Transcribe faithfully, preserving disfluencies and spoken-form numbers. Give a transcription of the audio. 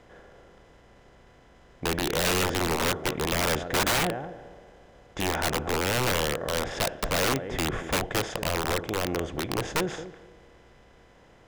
maybe areas in your work that you're not as good at? Do you have a goal or, or a set play to focus on working on those weaknesses?